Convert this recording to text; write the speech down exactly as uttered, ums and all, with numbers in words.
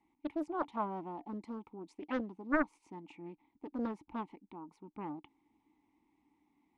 It was not, however, until towards the end of the last century that the most perfect dogs were bred.